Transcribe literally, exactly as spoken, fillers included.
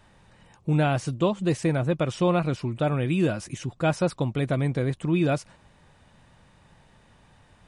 Unas dos decenas de personas resultaron heridas y sus casas completamente destruidas.